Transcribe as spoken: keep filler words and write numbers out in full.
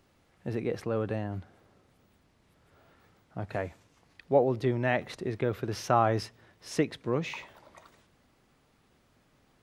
as it gets lower down. Okay, what we'll do next is go for the size six brush.